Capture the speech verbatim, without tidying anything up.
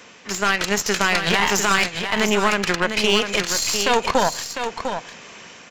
design and this design and that design, and then you want them to repeat. It's so cool. So cool.